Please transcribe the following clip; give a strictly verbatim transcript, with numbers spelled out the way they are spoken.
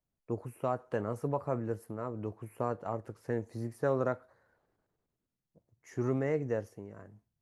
dokuz saatte nasıl bakabilirsin abi? dokuz saat artık sen fiziksel olarak çürümeye gidersin yani.